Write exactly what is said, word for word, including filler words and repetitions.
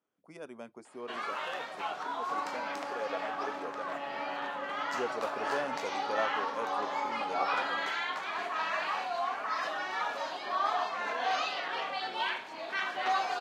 Qui arriva in queste ore di Diaz rappresenta, dichiarato Ezio prima della prima.